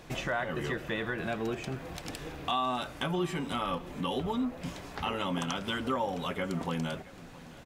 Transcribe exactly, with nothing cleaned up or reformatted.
track that's your favorite in Evolution? Uh, Evolution, uh, the old one? I don't know, man. I, they're they're all like I've been playing that